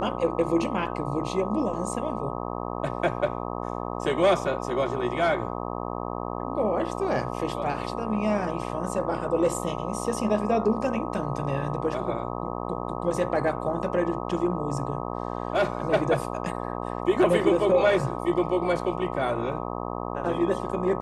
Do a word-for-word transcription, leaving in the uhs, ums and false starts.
Eu, eu vou de maca, eu vou de ambulância, mas vou. Você gosta? Você gosta de Lady Gaga? Gosto, é. Fez Gosto. parte da minha infância barra adolescência, assim, da vida adulta nem tanto, né? Depois que uh-huh. eu comecei a pagar conta pra te ouvir música. A minha vida... fica, a minha fica, vida um pouco foi... mais, fica um pouco mais complicado, né? A vida fica meio